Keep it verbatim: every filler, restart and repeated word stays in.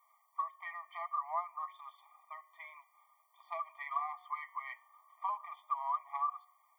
First Peter chapter one, verses thirteen to seventeen. Last week we focused on how to